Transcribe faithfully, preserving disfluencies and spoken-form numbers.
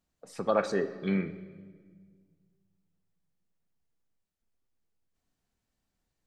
素晴らしい。うん。